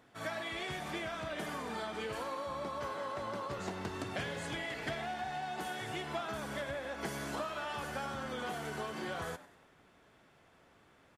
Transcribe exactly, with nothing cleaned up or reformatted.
Caricia y un adiós. Es ligero equipaje para tan largo viaje.